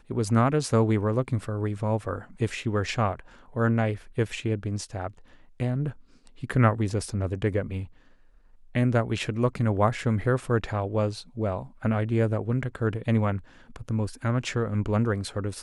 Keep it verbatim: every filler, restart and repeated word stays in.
It was not as though we were looking for a revolver if she were shot, or a knife if she had been stabbed, and he could not resist another dig at me. And that we should look in a washroom here for a towel was, well, an idea that wouldn't occur to anyone but the most amateur and blundering sort of